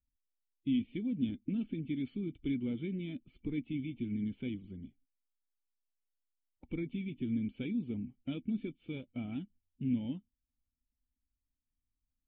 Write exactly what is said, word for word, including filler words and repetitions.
И сегодня нас интересуют предложения с противительными союзами. К противительным союзам относятся а, но,